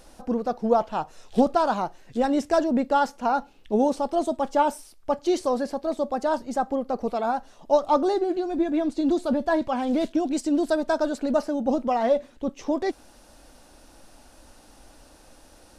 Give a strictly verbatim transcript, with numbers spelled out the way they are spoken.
पूर्व तक हुआ था, होता रहा, यानी इसका जो विकास था वो सत्रह सौ पचास पच्चीस सौ से सत्रह सौ पचास ईसा पूर्व तक होता रहा। और अगले वीडियो में भी अभी हम सिंधु सभ्यता ही पढ़ाएंगे, क्योंकि सिंधु सभ्यता का जो सिलेबस है वो बहुत बड़ा है, तो छोटे